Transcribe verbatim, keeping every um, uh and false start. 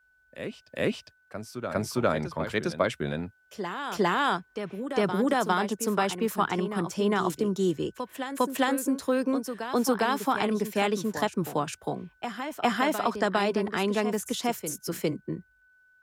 Echt? Echt? Kannst du da, Kannst ein, du da ein konkretes Beispiel nennen? Klar. Klar. Der Bruder, Der Bruder warnte zum Beispiel vor einem Container auf dem Gehweg, vor Pflanzentrögen und sogar, und sogar vor einem gefährlichen Treppenvorsprung. Er half auch, er half auch dabei, den Eingang des Geschäfts zu finden.